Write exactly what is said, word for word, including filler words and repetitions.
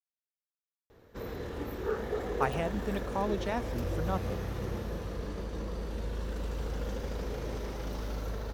I hadn't been a college athlete for nothing.